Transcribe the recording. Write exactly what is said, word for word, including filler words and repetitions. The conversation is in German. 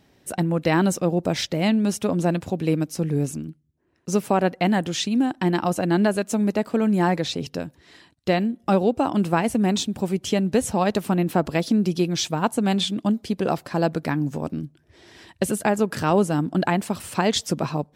ein modernes Europa stellen müsste, um seine Probleme zu lösen. So fordert Anna Dushime eine Auseinandersetzung mit der Kolonialgeschichte. Denn Europa und weiße Menschen profitieren bis heute von den Verbrechen, die gegen schwarze Menschen und People of Color begangen wurden. Es ist also grausam und einfach falsch zu behaupten,